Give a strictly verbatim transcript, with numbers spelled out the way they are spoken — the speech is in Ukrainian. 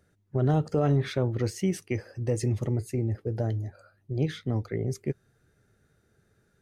Вона актуальніша в російських дезінформаційних виданнях, ніж на українських.